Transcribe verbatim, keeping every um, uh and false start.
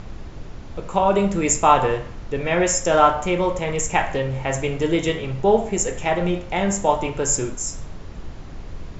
According to his father, the Marist-Stella table tennis captain has been diligent in both his academic and sporting pursuits.